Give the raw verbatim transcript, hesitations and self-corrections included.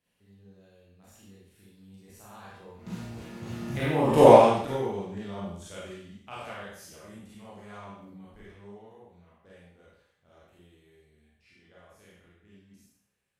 E molto altro nella musica degli Ataraxia. ventinove album per loro, una band uh, che ci regala sempre bellissimi